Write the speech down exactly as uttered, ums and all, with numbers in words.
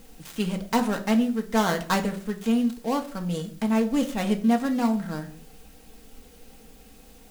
if she had ever any regard either for James or for me, and I wish I had never known her.